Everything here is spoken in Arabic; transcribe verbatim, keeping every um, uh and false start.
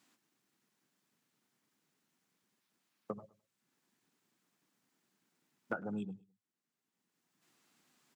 لأ جميلة.